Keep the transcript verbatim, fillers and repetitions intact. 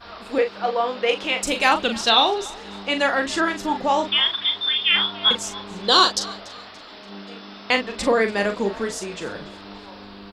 with a loan they can't take out themselves, and their insurance won't qualify. It's not a mandatory medical procedure.